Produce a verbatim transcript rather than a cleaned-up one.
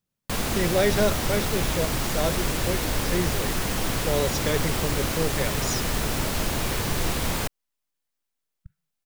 Years later, Presley shot Sergeant Flick Teasley while escaping from the courthouse.